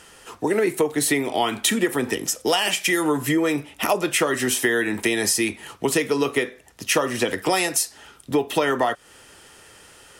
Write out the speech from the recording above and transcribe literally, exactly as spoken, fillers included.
We're going to be focusing on two different things. Last year, reviewing how the Chargers fared in fantasy. We'll take a look at the Chargers at a glance, do a player by